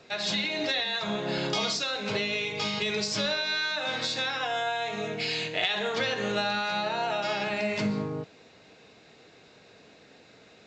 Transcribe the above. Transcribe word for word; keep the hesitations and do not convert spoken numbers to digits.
Crashing down on a Sunday in the sunshine at a red light.